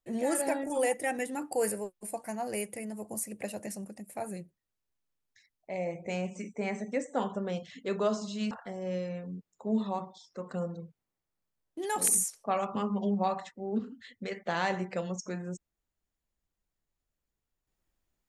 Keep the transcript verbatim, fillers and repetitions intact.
Música com Caraca. letra é a mesma coisa. Eu vou focar na letra e não vou conseguir prestar atenção no que eu tenho que fazer. É, tem esse, tem essa questão também. Eu gosto de é, com rock tocando. Tipo, Nossa! coloca uma- um rock, tipo, metálica, umas coisas assim.